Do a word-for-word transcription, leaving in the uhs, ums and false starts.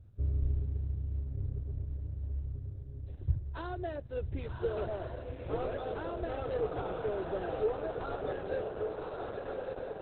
I'm at the Pizza Hut. I'm at the Taco Bell.